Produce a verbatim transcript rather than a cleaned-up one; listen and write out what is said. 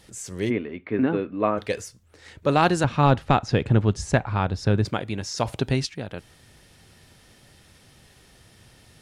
It's really, because no. the lard gets... But lard is a hard fat, so it kind of would set harder. So this might have been a softer pastry. I don't